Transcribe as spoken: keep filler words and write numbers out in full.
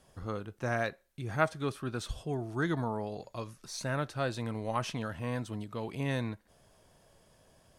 neighborhood that you have to go through this whole rigmarole of sanitizing and washing your hands when you go in.